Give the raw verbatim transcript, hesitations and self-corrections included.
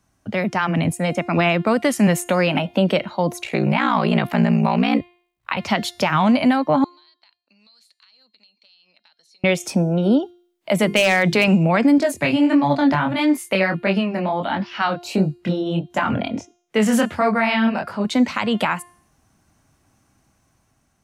their dominance in a different way. I wrote this in the story, and I think it holds true now. You know, from the moment I touched down in Oklahoma, the most eye-opening thing about the Sooners to me is that they are doing more than just breaking the mold on dominance. They are breaking the mold on how to be dominant. This is a program, a coach and Patty Gass